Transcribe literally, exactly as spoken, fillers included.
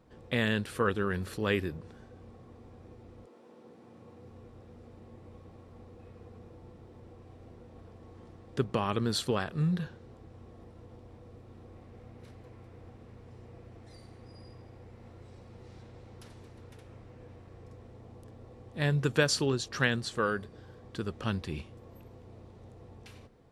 and further inflated. The bottom is flattened. And the vessel is transferred to the punty.